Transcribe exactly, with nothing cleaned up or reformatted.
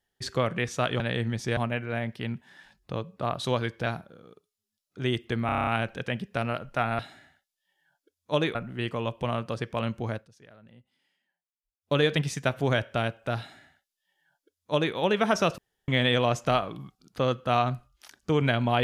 Discordissa joiden ihmisiä on edelleenkin tota, suosittelen liittymään, että etenkin tänä, tänä oli viikonloppuna oli tosi paljon puhetta siellä, niin oli jotenkin sitä puhetta, että oli, oli vähän sellaista iloista tota, tunnelmaa